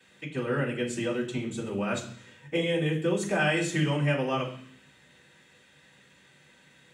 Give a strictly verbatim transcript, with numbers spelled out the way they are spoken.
particular and against the other teams in the West. And if those guys who don't have a lot of